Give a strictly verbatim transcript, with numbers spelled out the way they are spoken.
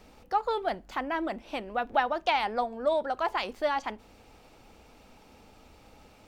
ก็คือเหมือนฉันน่ะเหมือนเห็นแวบๆว่าแกลงรูปแล้วก็ใส่เสื้อฉัน